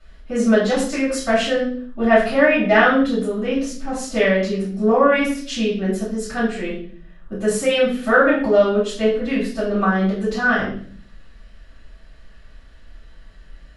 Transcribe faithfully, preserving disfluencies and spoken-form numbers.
His majestic expression would have carried down to the latest posterity the glorious achievements of his country, with the same fervent glow which they produced on the mind of the time.